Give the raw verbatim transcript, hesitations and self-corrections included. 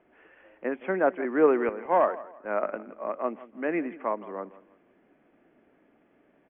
And it turned out to be really, really hard. Uh, and uh, on many of these problems are on